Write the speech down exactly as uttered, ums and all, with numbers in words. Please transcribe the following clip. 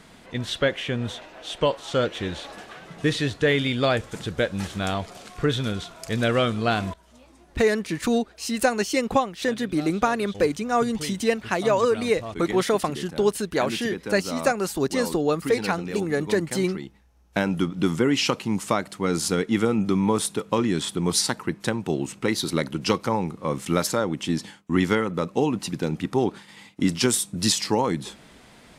inspections, spot searches. This is daily life for Tibetans now, prisoners in their own land. 佩恩指出，西藏的现况甚至比零八年北京奥运期间还要恶劣。回国受访时多次表示，在西藏的所见所闻非常令人震惊。 And the, the very shocking fact was uh, even the most holiest, the most sacred temples, places like the Jokang of Lhasa, which is revered by all the Tibetan people, is just destroyed.